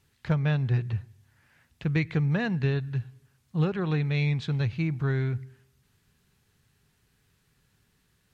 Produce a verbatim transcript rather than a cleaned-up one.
commended. To be commended literally means in the Hebrew